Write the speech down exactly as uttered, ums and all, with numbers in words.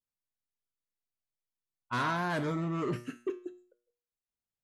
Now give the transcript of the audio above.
Ah, no, no, no.